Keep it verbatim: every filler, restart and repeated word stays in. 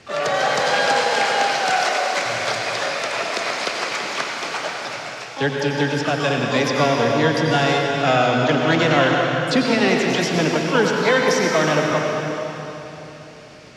They're, they're just not that into baseball. They're here tonight. Uh, we're going to bring in our two candidates in just a minute. But first, Eric Barnett of